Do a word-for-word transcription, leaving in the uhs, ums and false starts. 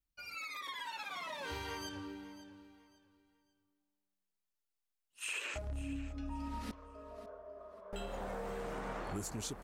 Listener support.